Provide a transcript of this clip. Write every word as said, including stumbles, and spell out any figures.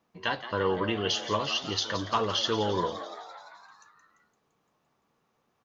Habilitat per a obrir les flors i escampar la seua olor.